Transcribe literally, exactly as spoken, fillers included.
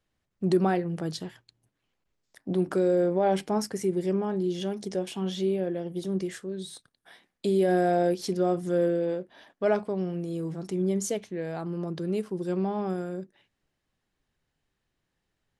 de mal, on va dire. Donc euh, voilà, je pense que c'est vraiment les gens qui doivent changer euh, leur vision des choses et euh, qui doivent... euh, voilà quoi, on est au vingt et unième siècle. À un moment donné, il faut vraiment... euh,